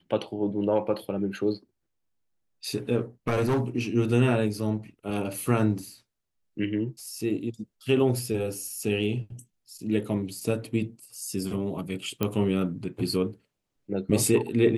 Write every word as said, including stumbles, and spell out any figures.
pas trop redondant, pas trop la même chose. C'est, euh, par exemple, je je vais donner un exemple. euh, Friends. Mhm. C'est une très longue sé- série. Il y a comme sept huit saisons avec je sais pas combien d'épisodes. Mais D'accord. c'est les,